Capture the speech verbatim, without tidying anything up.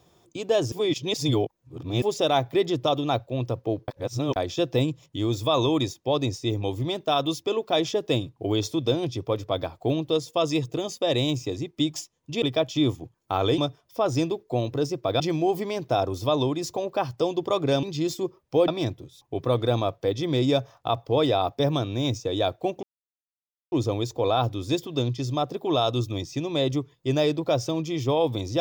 e dezembro iniciou. O orçamento será acreditado na conta poupança Caixa Tem e os valores podem ser movimentados pelo Caixa Tem. O estudante pode pagar contas, fazer transferências e Pix de aplicativo, além de fazendo compras e pagar de movimentar os valores com o cartão do programa. Além disso, pagamentos. O programa Pé de Meia apoia a permanência e a conclusão escolar dos estudantes matriculados no ensino médio e na educação de jovens e